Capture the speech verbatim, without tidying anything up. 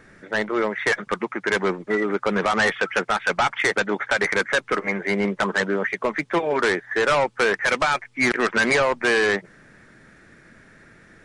znajdują się produkty, które były wykonywane jeszcze przez nasze babcie według starych receptur. Między innymi tam znajdują się konfitury, syropy, herbatki, różne miody.